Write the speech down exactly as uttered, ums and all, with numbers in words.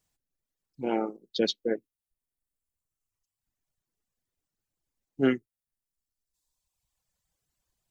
हाँ, चेस्ट पे। हम्म।